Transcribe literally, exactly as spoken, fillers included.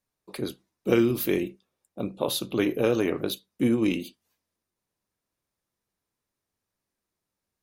as Bovey and possibly earlier as Bowie.